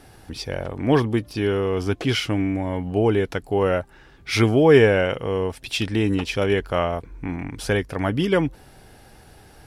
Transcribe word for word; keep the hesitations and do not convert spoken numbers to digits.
Может быть, запишем более такое живое впечатление человека с электромобилем.